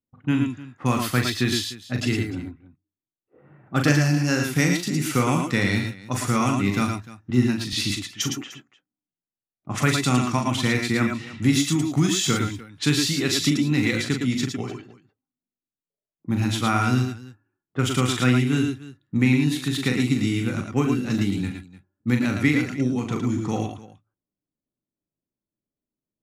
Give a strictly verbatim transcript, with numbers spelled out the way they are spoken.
for at fristes af djævlen. Og da han havde fastet i fyrre dage og fyrre nætter, led han til sidst sult. Og fristeren kom og sagde til ham, hvis du er Guds søn, så sig, at stenene her skal blive til brød. Men han svarede, der står skrevet, mennesket skal ikke leve af brød alene, men af hvert ord, der udgår